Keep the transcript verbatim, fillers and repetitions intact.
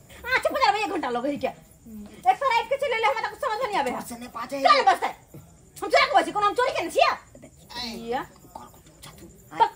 हां चुप जा एक घंटा लगे क्या एक बार रात के चले ले हमरा कुछ समझ नहीं आवे से ने पाछे चल बस हम चल को छी कोन हम चोरी केने छिया या